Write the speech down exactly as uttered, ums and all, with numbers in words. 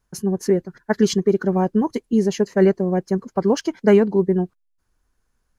цвета. Отлично перекрывает ногти и за счет фиолетового оттенка в подложке дает глубину.